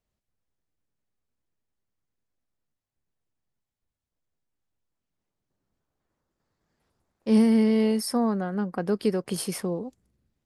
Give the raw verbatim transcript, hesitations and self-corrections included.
ええー、そうな、なんかドキドキしそう。